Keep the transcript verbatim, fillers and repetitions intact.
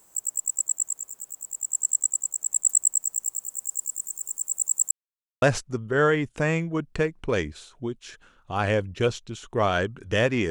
lest the very thing would take place which I have just described, that is,